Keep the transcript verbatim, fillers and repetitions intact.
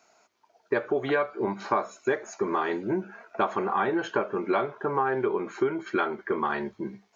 Der Powiat umfasst sechs Gemeinden, davon eine Stadt- und Landgemeinde und fünf Landgemeinden.